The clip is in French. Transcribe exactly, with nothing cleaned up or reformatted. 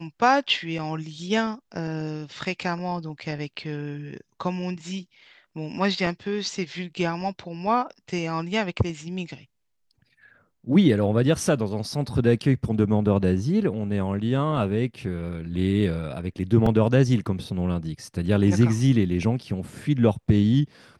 trompe pas, tu es en lien euh, fréquemment donc avec, euh, comme on dit, bon, moi je dis un peu, c'est vulgairement pour moi, tu es en lien avec les immigrés. Oui, alors on va dire ça, dans un centre d'accueil pour demandeurs d'asile, on est en lien avec, euh, les, euh, avec les demandeurs d'asile, comme son nom l'indique, c'est-à-dire les D'accord. exilés, les gens qui ont fui de leur pays